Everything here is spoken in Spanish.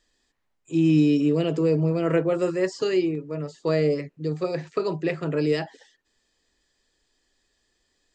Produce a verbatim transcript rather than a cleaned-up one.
Y, y bueno, tuve muy buenos recuerdos de eso y bueno, fue, yo, fue, fue complejo en realidad.